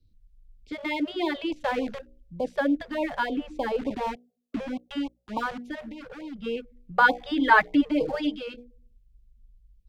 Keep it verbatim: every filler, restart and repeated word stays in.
चनैनी आह्ली साइड, बसंतगढ़ आह्ली साइड दा रुट्टी मानसर दे होई गे, बाकी लाटी दे होई गे।